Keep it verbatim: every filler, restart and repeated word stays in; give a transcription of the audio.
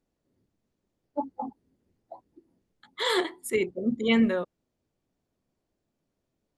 Sí, te entiendo.